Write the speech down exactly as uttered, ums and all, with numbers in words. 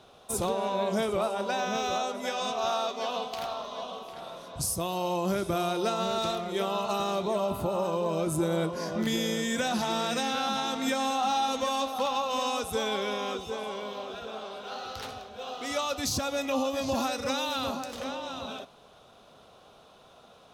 صاحب علم یا ابا صاحب علم یا ابا فاضل میر حرم یا ابا فاضل بیاد شب نهم محرم